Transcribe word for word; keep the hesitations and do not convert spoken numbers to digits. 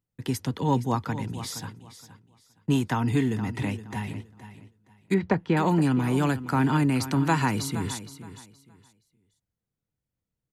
Arkistot Åbo Akademiassa. Niitä on hyllymetreittäin. Yhtäkkiä ongelma ei olekaan aineiston vähäisyys,